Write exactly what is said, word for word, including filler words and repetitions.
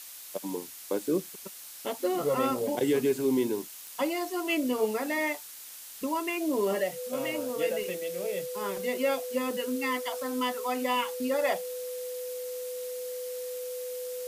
Lama. Lepas tu? Lepas tu, uh, ayah dia suruh minum. Ayah suruh minum. Kalau dua minggu dah. Dua uh, minggu. Dia tak minum eh. Ha, dia dia dia dengar Kak Salma duk royak dia dah.